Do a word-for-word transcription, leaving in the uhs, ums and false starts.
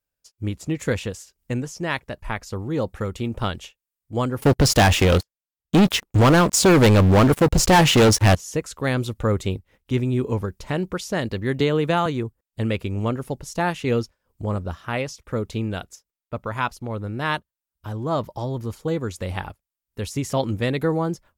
meets nutritious in the snack that packs a real protein punch. Wonderful Pistachios. Each one-ounce serving of Wonderful Pistachios has six grams of protein, giving you over ten percent of your daily value and making Wonderful Pistachios one of the highest protein nuts. But perhaps more than that, I love all of the flavors they have. Their sea salt and vinegar ones